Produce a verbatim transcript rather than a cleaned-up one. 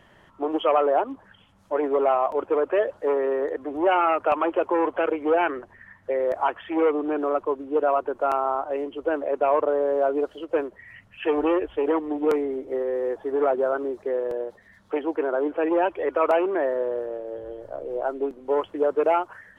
mundu zabalean, hori duela urte bete, e, bi mila hamaikako urtarrilean e, akzio dunen olako bilera bat eta egin zuten, eta horre adierazi zuten zeure, zeireun milioi e, zirela jadanik e, Facebooken erabiltzaileak, eta orain e, e, handik bost hilabetera